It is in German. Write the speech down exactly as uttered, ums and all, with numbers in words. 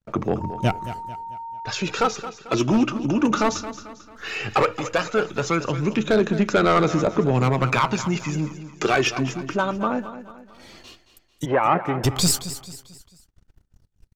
abgebrochen. Ja, ja, ja. Das finde ich krass. Also gut, gut und krass. Aber ich dachte, das soll jetzt auch wirklich keine Kritik sein daran, dass sie es abgebrochen haben. Aber gab es nicht diesen Drei-Stufen-Plan mal? Ja, den gibt es.